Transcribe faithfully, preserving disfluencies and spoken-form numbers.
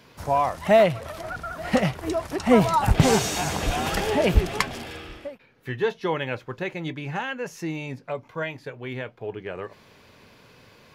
Far. Hey. Hey. Hey. Hey. Hey. If you're just joining us, we're taking you behind the scenes of pranks that we have pulled together.